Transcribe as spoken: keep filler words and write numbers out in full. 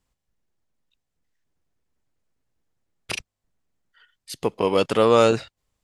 Isso para para trabalho.